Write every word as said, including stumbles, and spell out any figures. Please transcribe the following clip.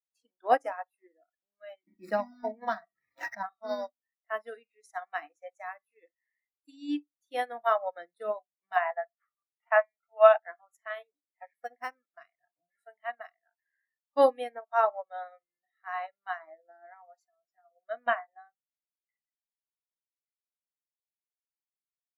挺多家具的，因为比较空嘛，然后他就一直想买一些家具。第一天的话，我们就买了餐桌，然后餐椅，它是分开买的，我们是分开买的。后面的话，我们还买了，让我想想，我们买了